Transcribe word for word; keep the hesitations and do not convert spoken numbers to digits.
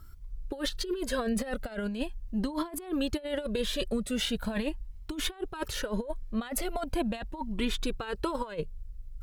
পশ্চিমী ঝঞ্ঝার কারণে দুহাজার মিটারেরও বেশি উঁচু শিখরে তুষারপাত সহ মাঝে মধ্যে ব্যাপক বৃষ্টিপাতও হয়।